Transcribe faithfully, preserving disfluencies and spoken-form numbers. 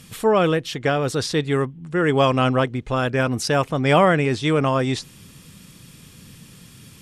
Before I let you go, as I said, you're a very well-known rugby player down in Southland. The irony is you and I used